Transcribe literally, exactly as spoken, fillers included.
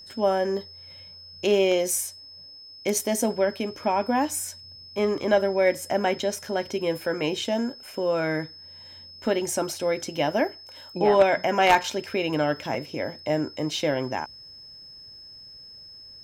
One is, is this a work in progress? In, in other words, am I just collecting information for putting some story together? Yeah. Or am I actually creating an archive here and, and sharing that?